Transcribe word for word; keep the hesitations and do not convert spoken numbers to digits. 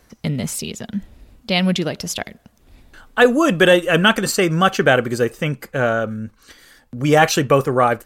in this season. Dan, would you like to start? I would, but I, I'm not going to say much about it because I think um, we actually both arrived